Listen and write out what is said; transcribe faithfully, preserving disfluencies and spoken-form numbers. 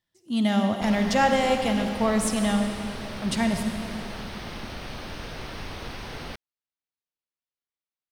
you know, energetic. And of course, you know, I'm trying to